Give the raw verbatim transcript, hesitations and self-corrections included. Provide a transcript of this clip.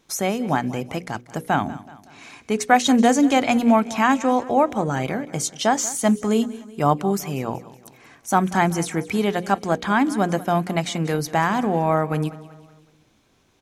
say when they pick up the phone. The expression doesn't get any more casual or politer. It's just simply 여보세요. Sometimes it's repeated a couple of times when the phone connection goes bad or when you